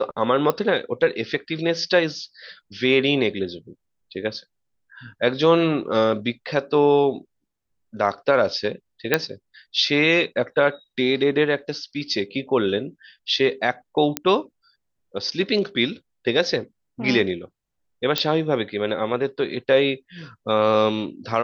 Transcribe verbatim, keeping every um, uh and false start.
তো আমার মতে না ওটার এফেক্টিভনেসটা ইজ ভেরি নেগলিজিবল। ঠিক আছে, একজন আহ, বিখ্যাত ডাক্তার আছে, ঠিক আছে, সে একটা টেড এর একটা স্পিচে কি করলেন, সে এক কৌটো স্লিপিং পিল, ঠিক আছে, হুম। গিলে নিল। এবার স্বাভাবিকভাবে কি মানে আমাদের তো এটাই আম, ধারণা